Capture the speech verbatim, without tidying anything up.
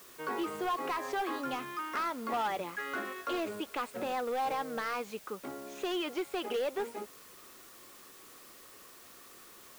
e sua cachorrinha, Amora. Esse castelo era mágico, cheio de segredos